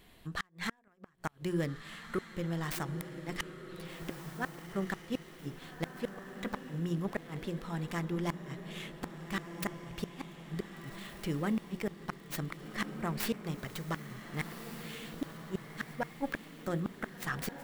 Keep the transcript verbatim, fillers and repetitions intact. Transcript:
สามพันห้าร้อย บาทต่อเดือนรวมเป็นเวลาสองเดือนนะคะโดยว่าโครงการที่สี่และที่รัฐบาลมีงบประมาณเพียงพอในการดูแลต่อการจ่ายเพียงแค่เดือนถือว่าน้อยเกินไปสำหรับค่าครองชีพในปัจจุบันนะว่าผู้ประกันตนมาตราสามสิบ